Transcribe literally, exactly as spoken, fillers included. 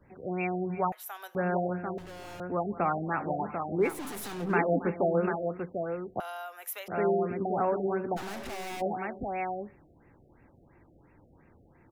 and watch some of the, some of the well, I'm sorry, not watch, listen to some of my episodes, my episodes, um, especially um, my old ones about my past, my past.